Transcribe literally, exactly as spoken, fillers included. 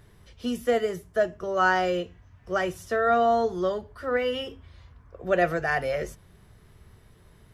He said it's the gly glycerol locurate, whatever that is.